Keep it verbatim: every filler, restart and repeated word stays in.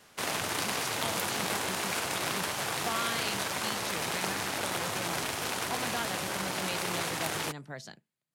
fine features. Oh my God, that is the most amazing younger Jefferson in person.